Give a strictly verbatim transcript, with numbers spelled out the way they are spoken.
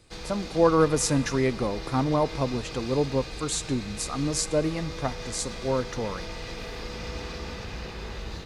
Some quarter of a century ago, Conwell published a little book for students on the study and practice of oratory.